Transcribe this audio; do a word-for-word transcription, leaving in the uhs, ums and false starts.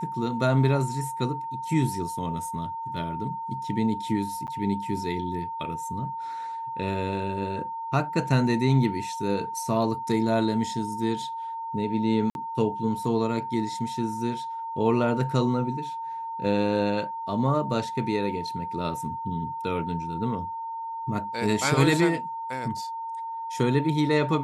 mantıklı. Ben biraz risk alıp iki yüz yıl sonrasına giderdim. iki bin iki yüz-iki bin iki yüz elli arasına. Ee, hakikaten dediğin gibi işte sağlıkta ilerlemişizdir. Ne bileyim toplumsal olarak gelişmişizdir. Oralarda kalınabilir. Ee, ama başka bir yere geçmek lazım. Hmm, dördüncüde değil mi? Bak Evet, e, ben o şöyle yüzden bir evet. şöyle bir hile yapabiliriz.